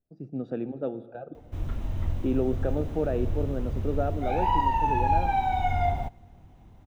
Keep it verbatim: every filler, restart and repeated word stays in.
y nos salimos a buscarlo. Y lo buscamos por ahí, por donde nosotros dábamos la vuelta y no se veía nada.